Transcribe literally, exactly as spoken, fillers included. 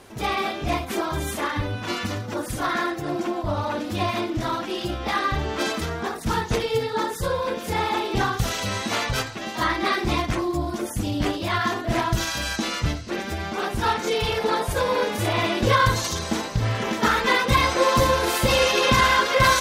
Dede, co san, osvanuje novi dan, odskočilo sunce još, pa na nebu sija broš. Odskočilo sunce još, pa na nebu sija broš.